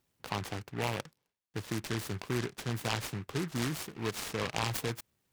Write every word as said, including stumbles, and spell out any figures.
Contact Wallet. The features include transaction previews, which show assets